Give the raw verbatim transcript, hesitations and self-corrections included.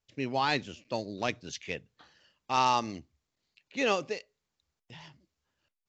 me why I just don't like this kid. Um, you know, they,